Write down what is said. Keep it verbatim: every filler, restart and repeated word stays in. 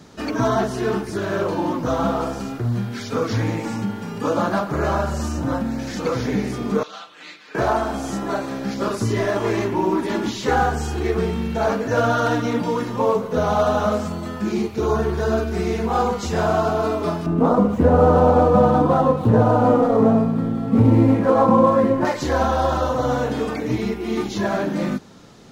На сердце у нас, что жизнь была напрасна, что жизнь была прекрасна, что все мы будем счастливы, когда-нибудь Бог даст. И только ты молчала, молчала, молчала, и головой качала любви печальной.